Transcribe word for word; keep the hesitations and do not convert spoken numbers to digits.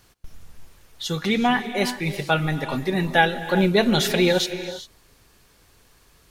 Su clima es principalmente continental, con inviernos fríos.